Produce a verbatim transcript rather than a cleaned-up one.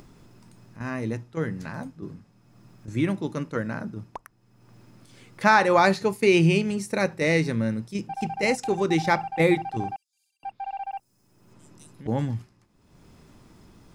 Ah, ele é tornado? Viram colocando tornado? Cara, eu acho que eu ferrei minha estratégia, mano. Que, que teste que eu vou deixar perto? Como?